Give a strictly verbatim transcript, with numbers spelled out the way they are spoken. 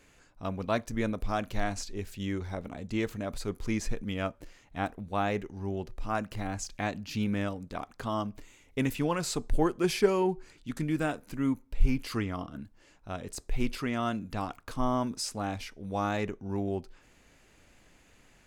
um, would like to be on the podcast, if you have an idea for an episode, please hit me up at wideruledpodcast at gmail dot com. And if you want to support the show, you can do that through Patreon. Uh, it's patreon dot com slash wide ruled.